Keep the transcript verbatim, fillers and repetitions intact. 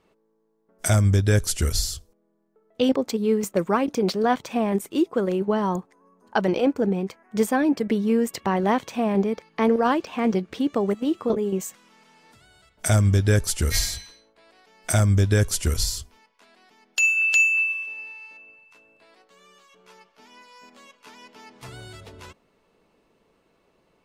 Ambidextrous. Able to use the right and left hands equally well. Of an implement designed to be used by left-handed and right-handed people with equal ease. Ambidextrous. Ambidextrous.